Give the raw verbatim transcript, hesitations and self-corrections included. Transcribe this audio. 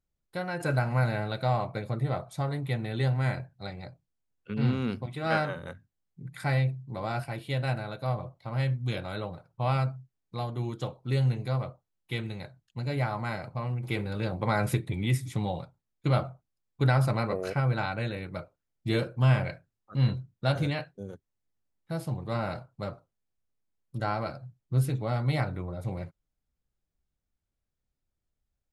ก็น่าจะดังมากเลยนะแล้วก็เป็นคนที่แบบชอบเล่นเกมเนื้อเรื่องมากอะไรเงี้ยอือืมมผมคิดว่าอ่าอ่าอ่าใครแบบว่าใครเครียดได้นะแล้วก็แบบทำให้เบื่อน้อยลงอ่ะเพราะว่าเราดูจบเรื่องหนึ่งก็แบบเกมหนึ่งอ่ะมันก็ยาวมากเพราะมันเป็นเกมเนื้อเรื่องประมาณสิบถึงยี่สิบชั่วโมงอ่ะคือแบบคุณน้ำสามารถแบบโอ้ฆ่าเวลาได้เลยแบบเยอะมากอ่ะอืมแล้วเออทีเนี้ยเออถ้าสมมติว่าแบบดาบอะรู้สึกว่าไม่อยากดูแล้วถูกไหม